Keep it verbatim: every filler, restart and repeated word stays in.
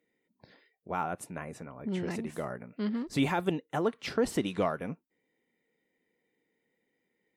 Wow, that's nice, an electricity nice. garden. Mm-hmm. So you have an electricity garden.